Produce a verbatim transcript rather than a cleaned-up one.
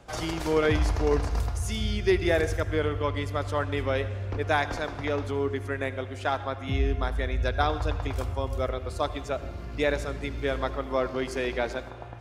Tim ओरा sports सीधै DRS का प्लेयरहरुको अगेन्स्टमा चढ्ने भए यता एक्सएमपीएल जो डिफरेन्ट एंगलको साथमा थिए माफिया निन्जा डाउन छन् किल कन्फर्म गर्न त सकिन्छ डीआरएस अन्तिम प्लेयरमा कन्भर्ट भइसकेका छन्